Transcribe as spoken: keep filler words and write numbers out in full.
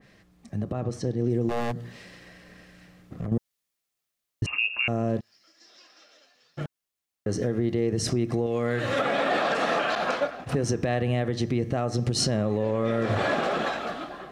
And the Bible study leader, Lord, I'm God, because every day this week, Lord, feels a batting average to be a thousand percent, Lord.